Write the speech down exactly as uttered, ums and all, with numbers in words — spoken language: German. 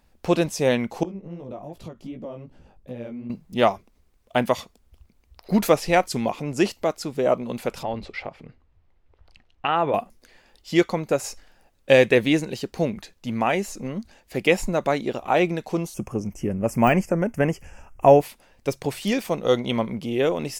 potenziellen Kunden oder Auftraggebern ähm, ja, einfach gut was herzumachen, sichtbar zu werden und Vertrauen zu schaffen. Aber hier kommt das, äh, der wesentliche Punkt. Die meisten vergessen dabei, ihre eigene Kunst zu präsentieren. Was meine ich damit? Wenn ich auf das Profil von irgendjemandem gehe und ich